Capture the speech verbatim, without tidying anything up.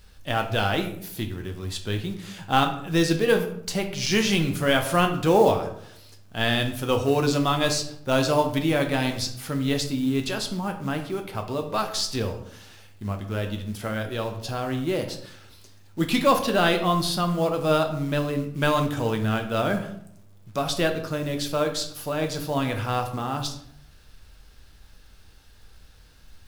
our day, figuratively speaking, um, there's a bit of tech zhuzhing for our front door. And for the hoarders among us, those old video games from yesteryear just might make you a couple of bucks still. You might be glad you didn't throw out the old Atari yet. We kick off today on somewhat of a mel- melancholy note though. Bust out the Kleenex, folks. Flags are flying at half-mast.